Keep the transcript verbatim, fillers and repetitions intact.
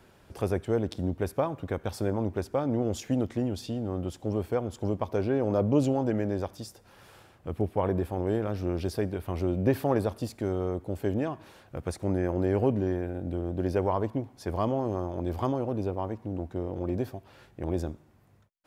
très actuelles et qui ne nous plaisent pas, en tout cas personnellement ne nous plaisent pas. Nous, on suit notre ligne aussi de ce qu'on veut faire, de ce qu'on veut partager. On a besoin d'aimer les artistes pour pouvoir les défendre. Oui, là, je, j'essaye de, enfin, je défends les artistes que, qu'on fait venir parce qu'on est, on est heureux de les, de, de les avoir avec nous. C'est vraiment, on est vraiment heureux de les avoir avec nous, donc on les défend et on les aime.